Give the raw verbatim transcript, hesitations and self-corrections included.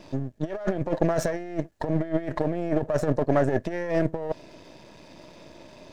llevarme un poco más ahí, convivir conmigo, pasar un poco más de tiempo.